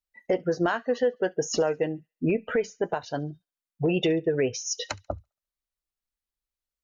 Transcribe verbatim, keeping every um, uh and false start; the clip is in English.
It was marketed with the slogan, "You press the button, we do the rest".